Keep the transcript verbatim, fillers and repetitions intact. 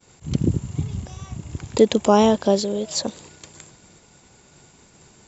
ты тупая оказывается